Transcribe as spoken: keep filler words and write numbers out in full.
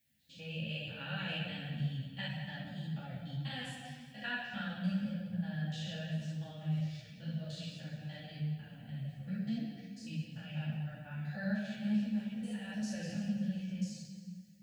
K A I M E F L E R E S dot com. Lincoln uh, shows along with the book she's recommended um, and written, so you can find out more about her. And you can find this episode.